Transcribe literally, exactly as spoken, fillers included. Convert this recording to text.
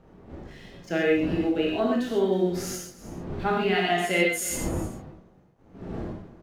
So you will be on the tools, pumping out assets,